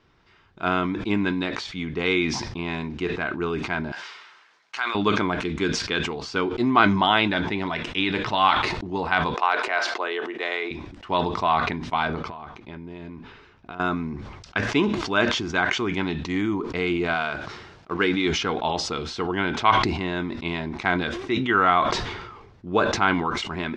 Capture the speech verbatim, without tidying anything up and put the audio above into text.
um, in the next few days and get that really kind of kind of looking like a good schedule. So in my mind, I'm thinking like eight o'clock, we'll have a podcast play every day, twelve o'clock and five o'clock. And then um, I think Fletch is actually going to do a, uh, a radio show also. So we're going to talk to him and kind of figure out what time works for him.